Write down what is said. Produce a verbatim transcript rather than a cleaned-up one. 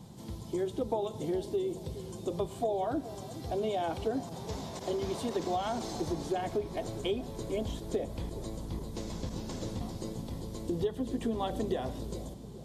Here's the bullet, here's the, the before and the after, and you can see the glass is exactly an eight inch thick. The difference between life and death